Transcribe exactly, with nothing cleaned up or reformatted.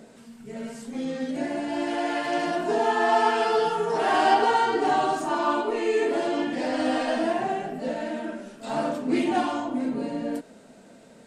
Yes, we never, heaven knows how we will get there, but we know we will.